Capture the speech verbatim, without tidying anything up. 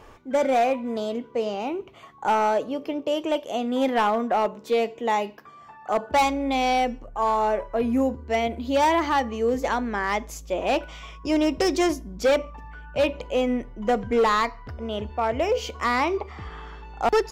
the red nail paint, uh, you can take like any round object like a pen nib or a U pen. Here I have used a matchstick. You need to just dip it in the black nail polish and uh, put